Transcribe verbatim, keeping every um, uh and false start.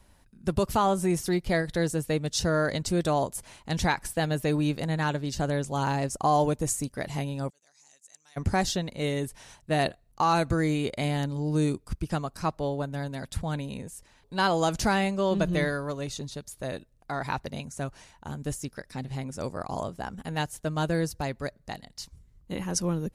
The book follows these three characters as they mature into adults and tracks them as they weave in and out of each other's lives, all with a secret hanging over their heads. And my impression is that Aubrey and Luke become a couple when they're in their twenties. Not a love triangle, but mm-hmm. they're relationships that are happening. So um, the secret kind of hangs over all of them. And that's The Mothers by Brit Bennett. It has one of the